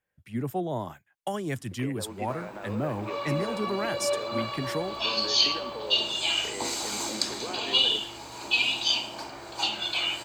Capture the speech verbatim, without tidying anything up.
beautiful lawn. All you have to do is water and mow, and they'll do the rest. Weed control.